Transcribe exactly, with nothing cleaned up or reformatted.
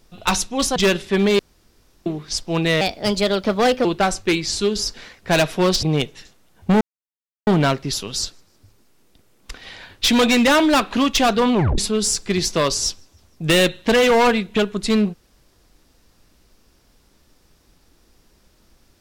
A spus înger femeii, spune îngerul, că voi căutați pe Iisus care a fost răstignit, nu un alt Iisus. Și mă gândeam la crucea Domnului Iisus Hristos. De trei ori, cel puțin,